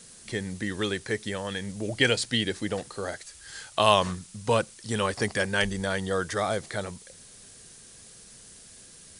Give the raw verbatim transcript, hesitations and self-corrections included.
can be really picky on and will get us beat if we don't correct. Um, but, you know, I think that ninety-nine yard drive kind of